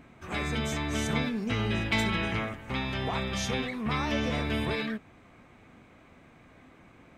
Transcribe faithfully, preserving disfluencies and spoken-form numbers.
Presence so near to me, watching my every